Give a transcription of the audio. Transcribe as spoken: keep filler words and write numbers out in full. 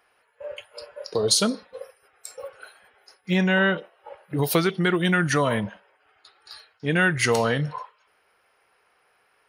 person. Inner, eu vou fazer primeiro o inner join. Inner join